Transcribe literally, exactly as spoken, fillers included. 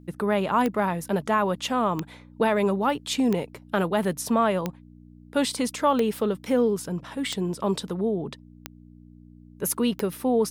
with grey eyebrows and a dour charm, wearing a white tunic and a weathered smile, pushed his trolley full of pills and potions onto the ward. The squeak of force